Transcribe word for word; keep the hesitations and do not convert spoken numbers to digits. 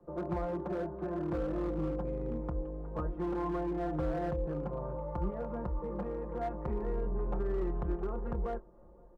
Как мое сердце ледники, почему мы не вместе вновь? Нежность тебе, как изумруд, живет и под...